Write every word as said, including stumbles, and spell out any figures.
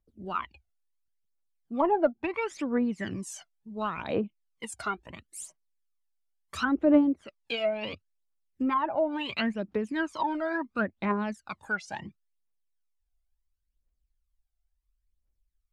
why. One of the biggest reasons why is confidence. Confidence is not only as a business owner, but as a person.